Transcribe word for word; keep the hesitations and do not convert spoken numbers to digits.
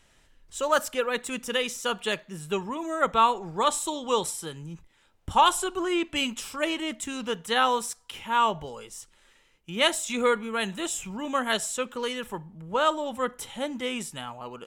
So let's get right to it. Today's subject is the rumor about Russell Wilson possibly being traded to the Dallas Cowboys. Yes, you heard me right. This rumor has circulated for well over ten days now, I would